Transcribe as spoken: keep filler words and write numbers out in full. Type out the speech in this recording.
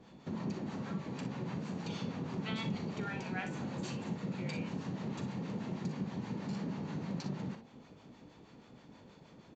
Then during the rest of the season period.